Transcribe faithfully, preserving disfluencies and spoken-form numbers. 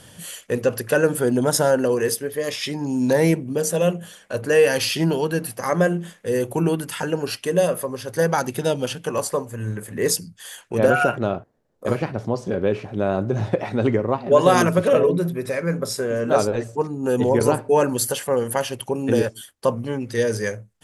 انت بتتكلم في ان مثلا لو الاسم فيه عشرين نايب مثلا، هتلاقي عشرين اوديت اتعمل، اه، كل اوديت حل مشكله، فمش هتلاقي بعد كده مشاكل اصلا في ال- في الاسم. يا وده باشا احنا يا باشا اه. احنا في مصر يا باشا، احنا عندنا احنا الجراح والله مثلا اللي على فكره بيشتغل. الاوديت بيتعمل، بس اه، اسمع لازم بس. يكون موظف الجراح جوه المستشفى، ما ينفعش تكون اه، اللي طبيب امتياز يعني.